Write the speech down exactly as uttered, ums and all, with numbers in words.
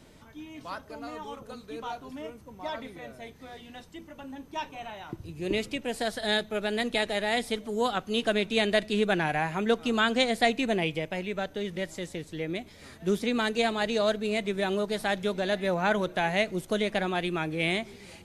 बात करना और उनकी बातों में क्या डिफरेंस है? यूनिवर्सिटी प्रबंधन क्या कह रहा है? आप यूनिवर्सिटी प्रबंधन क्या कह रहा है? सिर्फ वो अपनी कमेटी अंदर की ही बना रहा है। हम लोग की मांग है एसआईटी बनाई जाए, पहली बात तो इस देश से सिलसिले में। दूसरी मांगे हमारी और भी हैं, दिव्यांगों के साथ जो गलत व्यवहार होता है उसको लेकर हमारी मांगे हैं।